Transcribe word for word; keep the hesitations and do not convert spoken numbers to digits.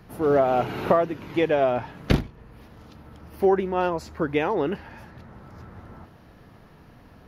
For a car that could get uh, forty miles per gallon.